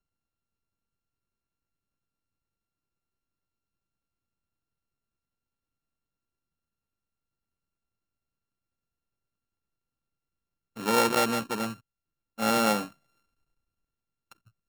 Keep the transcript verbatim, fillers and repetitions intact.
اللي هو بقى مثلا اه